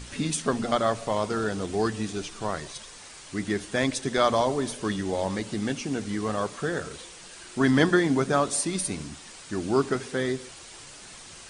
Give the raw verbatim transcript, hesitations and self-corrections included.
Peace from God our Father and the Lord Jesus Christ. We give thanks to God always for you all, making mention of you in our prayers, remembering without ceasing your work of faith,